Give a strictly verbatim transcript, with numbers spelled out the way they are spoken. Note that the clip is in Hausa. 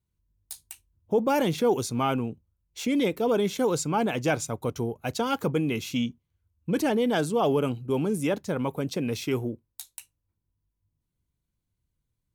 Hubbaren Shehu Usmanu shi ne kabarin Shehu Usmanu a jihar Sokoto, a can aka binne shi. Mutane na zuwa wurin domin ziyartar makwancin na Shehu.